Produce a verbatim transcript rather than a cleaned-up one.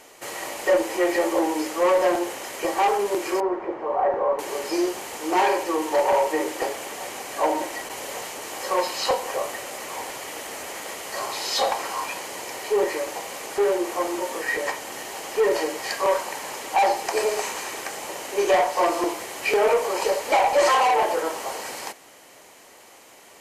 تذکیه امیدوارم که همون جور که تو الان بودی مرد و مقابل آمد تا صبح تا صبح گیرجم بریم هم بکشه گیرجم چکار از این نگهبان رو کیا رو کشه نه که خبر ندارم